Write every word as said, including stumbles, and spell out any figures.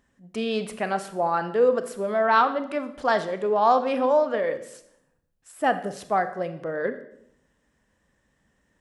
Deeds can a swan do but swim around and give pleasure to all beholders, said the sparkling bird.